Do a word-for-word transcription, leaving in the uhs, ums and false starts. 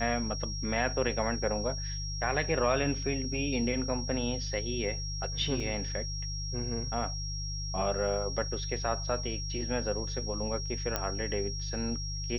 मैं मतलब मैं तो रिकमेंड करूंगा कि हालांकि रॉयल एनफील्ड भी इंडियन कंपनी है, सही है, अच्छी है हम्म। इनफैक्ट। हम्म। हाँ। और बट उसके साथ साथ एक चीज मैं जरूर से बोलूंगा कि फिर हार्ले डेविडसन के